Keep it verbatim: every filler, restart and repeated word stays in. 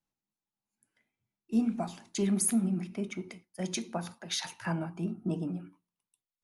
Энэ бол жирэмсэн эмэгтэйчүүдийг зожиг болгодог шалтгаануудын нэг нь юм.